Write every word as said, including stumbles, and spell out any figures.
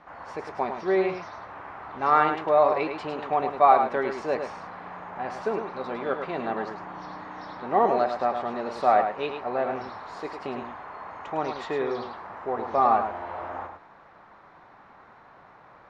six point three, nine, twelve, eighteen, twenty-five, and thirty-six. I assume those are European numbers. The normal f-stops are on the other side, eight, eleven, sixteen, twenty-two, forty-five.